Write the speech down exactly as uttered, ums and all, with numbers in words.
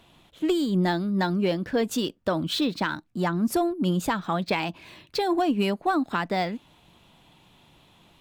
力能能源科技董事长杨宗名下豪宅，正位于万华的